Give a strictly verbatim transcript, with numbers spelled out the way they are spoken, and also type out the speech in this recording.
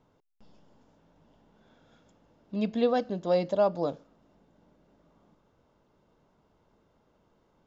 мне плевать на твои траблы